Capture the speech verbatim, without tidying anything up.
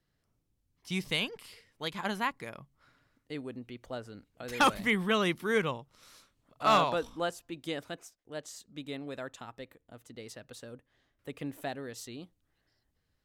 Do you think? Like, how does that go? It wouldn't be pleasant either That way. would be really brutal. Uh, oh. But let's begin. Let's let's begin with our topic of today's episode, the Confederacy.